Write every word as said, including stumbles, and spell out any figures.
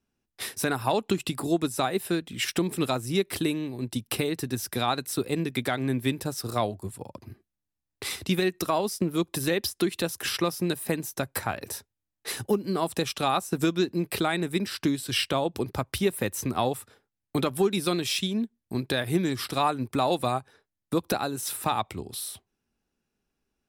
Seine Haut durch die grobe Seife, die stumpfen Rasierklingen und die Kälte des gerade zu Ende gegangenen Winters rau geworden. Die Welt draußen wirkte selbst durch das geschlossene Fenster kalt. Unten auf der Straße wirbelten kleine Windstöße Staub und Papierfetzen auf, und obwohl die Sonne schien und der Himmel strahlend blau war, wirkte alles farblos.